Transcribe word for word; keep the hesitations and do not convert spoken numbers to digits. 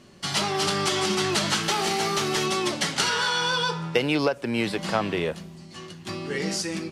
Then you let the music come to you. Racing.